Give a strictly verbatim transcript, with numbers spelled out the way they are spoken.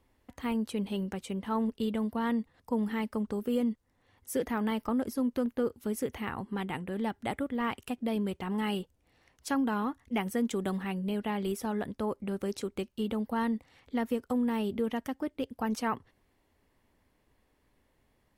thanh truyền hình và truyền thông Y Dong Kwan cùng hai công tố viên. Dự thảo này có nội dung tương tự với dự thảo mà đảng đối lập đã rút lại cách đây mười tám ngày. Trong đó, Đảng Dân Chủ đồng hành nêu ra lý do luận tội đối với Chủ tịch Y Dong Kwan là việc ông này đưa ra các quyết định quan trọng